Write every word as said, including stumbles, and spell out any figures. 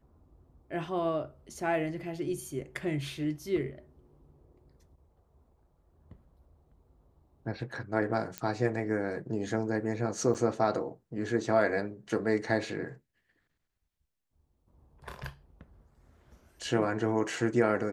然后小矮人就开始一起啃食巨人。但是啃到一半，发现那个女生在边上瑟瑟发抖，于是小矮人准备开始吃完之后吃第二顿。